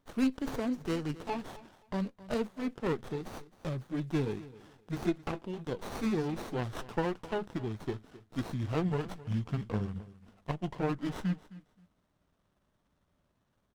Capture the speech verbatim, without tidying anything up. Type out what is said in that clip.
three percent daily cash on every purchase every day. Visit apple.co slash card calculator to see how much you can earn. Apple Card issued